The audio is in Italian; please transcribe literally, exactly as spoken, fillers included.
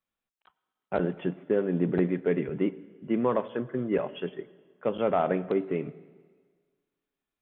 Ad eccezione di brevi periodi, dimorò sempre in diocesi, cosa rara in quei tempi.